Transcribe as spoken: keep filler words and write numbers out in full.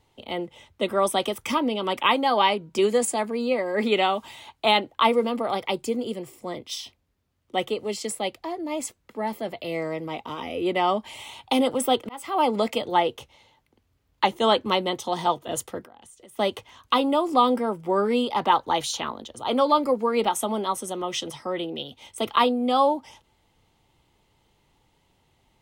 And the girl's like, it's coming. I'm like, I know, I do this every year, you know? And I remember, like, I didn't even flinch. Like, it was just like a nice breath of air in my eye, you know? And it was like, that's how I look at, like, I feel like my mental health has progressed. It's like, I no longer worry about life's challenges. I no longer worry about someone else's emotions hurting me. It's like, I know